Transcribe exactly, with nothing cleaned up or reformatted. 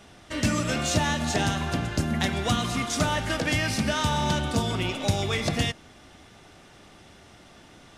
Do the cha-cha, and while she tried to be a star, Tony always